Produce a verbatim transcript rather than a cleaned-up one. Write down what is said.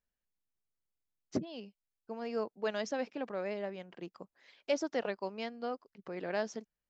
Sí, como digo, bueno, esa vez que lo probé era bien rico. Eso te recomiendo, el pollo a la brasa,